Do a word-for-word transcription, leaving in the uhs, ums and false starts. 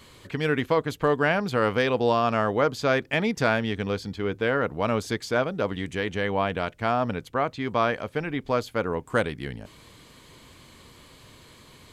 Community Focus programs are available on our website anytime. You can listen to it there at ten sixty-seven W J J Y dot com, and it's brought to you by Affinity Plus Federal Credit Union.